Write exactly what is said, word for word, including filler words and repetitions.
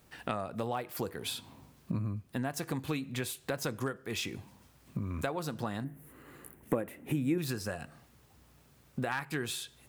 uh, the light flickers. Mm-hmm. And that's a complete, just, that's a grip issue. Mm. That wasn't planned, but he uses that. The actors,